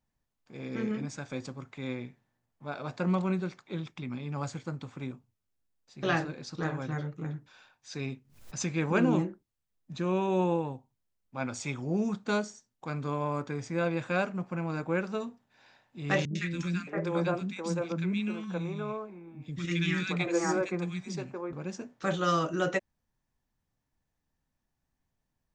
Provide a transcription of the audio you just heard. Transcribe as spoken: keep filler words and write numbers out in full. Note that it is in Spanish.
eh, en Ujú. esa fecha porque va, va a estar más bonito el, el clima y no va a ser tanto frío. Así que eso, Claro, eso está claro, bueno. claro, claro. Sí. Así que Muy bueno, bien. yo, bueno, si gustas, cuando te decidas viajar, nos ponemos de acuerdo y yo te voy, dan- te voy dando Perfecto. tips en el camino y, y cualquier ayuda que Genial. necesites te voy diciendo. ¿Te parece? Pues lo, lo